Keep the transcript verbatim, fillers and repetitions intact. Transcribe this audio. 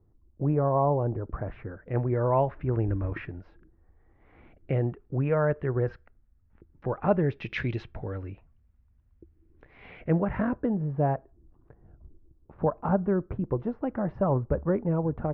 we are all under pressure, and we are all feeling emotions. And we are at the risk for others to treat us poorly. And what happens is that for other people, just like ourselves, but right now we're talking